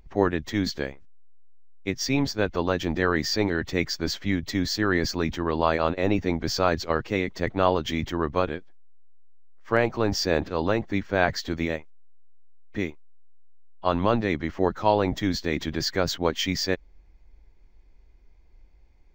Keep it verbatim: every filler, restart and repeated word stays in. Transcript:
ported Tuesday. It seems that the legendary singer takes this feud too seriously to rely on anything besides archaic technology to rebut it. Franklin sent a lengthy fax to the A P on Monday before calling Tuesday to discuss what she said.